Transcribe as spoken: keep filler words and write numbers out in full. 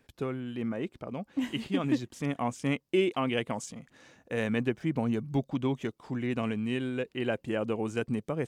ptolémaïque, pardon, écrit en égyptien ancien et en grec ancien. Euh, mais depuis, bon, il y a beaucoup d'eau qui a coulé dans le Nil et la pierre de Rosette n'est pas